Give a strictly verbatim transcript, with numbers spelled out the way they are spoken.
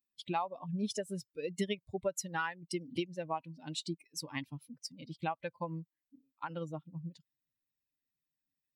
Ich glaube auch nicht, dass es direkt proportional mit dem Lebenserwartungsanstieg so einfach funktioniert. Ich glaube, da kommen andere Sachen noch mit.